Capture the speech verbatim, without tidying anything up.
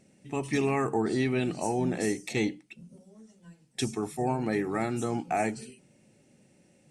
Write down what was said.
popular or even own a cape to perform a random act